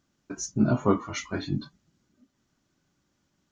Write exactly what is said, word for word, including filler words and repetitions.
erfolgversprechend.